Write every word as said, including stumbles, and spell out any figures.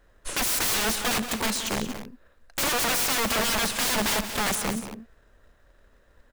answered the question. I was sorry that I was very bad person.